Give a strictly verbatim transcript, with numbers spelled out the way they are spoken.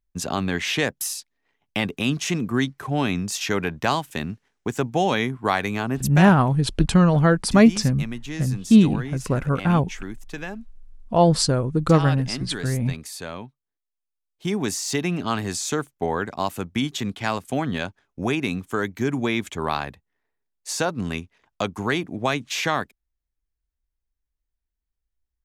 on their ships, and ancient Greek coins showed a dolphin with a boy riding on its back. Now his paternal heart smites him, and he has let her out. Truth to them? Also, the governess is free. Todd thinks so. He was sitting on his surfboard off a beach in California, waiting for a good wave to ride. Suddenly, a great white shark